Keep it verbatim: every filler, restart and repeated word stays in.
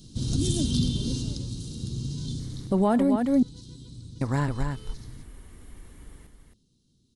The wandering, wandering, a rap, a rap.